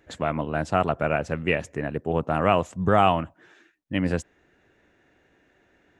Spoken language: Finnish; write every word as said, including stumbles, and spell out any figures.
vaimolleen salaperäisen viestin, eli puhutaan Ralph Brown nimisestä